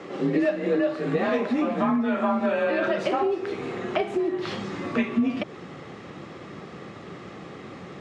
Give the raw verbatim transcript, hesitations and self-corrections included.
Techniek van de, van de, de stad. Ethniek. Ethniek. Techniek.